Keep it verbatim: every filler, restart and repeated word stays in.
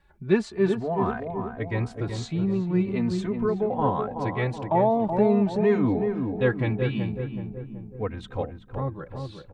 This is why, against the seemingly insuperable odds, against all things new, there can be what is called progress.